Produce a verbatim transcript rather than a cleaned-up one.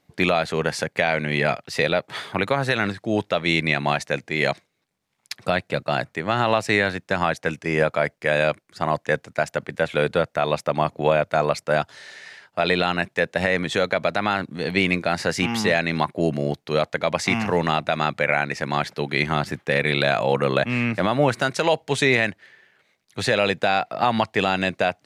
tilaisuudessa käynyt ja siellä, olikohan siellä nyt kuutta viiniä maisteltiin ja kaikkia kaettiin vähän lasia ja sitten haisteltiin ja kaikkea ja sanottiin, että tästä pitäisi löytyä tällaista makua ja tällaista ja välillä annettiin, että hei, syökääpä tämän viinin kanssa sipseä, mm. niin maku muuttuu ja ottakaapa sitruunaa mm. tämän perään, niin se maistuukin ihan sitten erille ja oudolle. Mm. Ja mä muistan, että se loppui siihen, kun siellä oli tämä ammattilainen, tämä